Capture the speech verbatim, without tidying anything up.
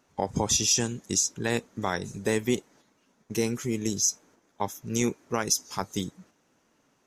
Opposition is led by David Gangrilis of New Rights Party.